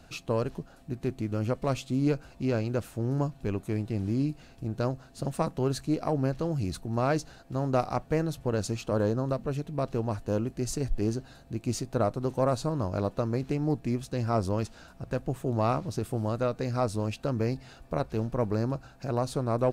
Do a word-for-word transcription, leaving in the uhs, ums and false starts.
histórico de ter tido angioplastia e ainda fuma, pelo que eu entendi. Então são fatores que aumentam o risco, mas não dá, apenas por essa história aí, não dá pra gente bater o martelo e ter certeza de que se trata do coração, não. Ela também tem motivos, tem razões, até por fumar, você fumando, ela tem razões também para ter um problema relacionado ao